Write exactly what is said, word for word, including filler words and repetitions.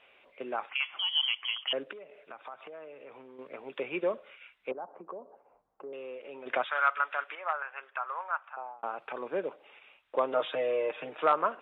en la del pie. La fascia es un, es un tejido elástico que en el caso de la planta del pie va desde el talón hasta, hasta los dedos. Cuando se, se inflama,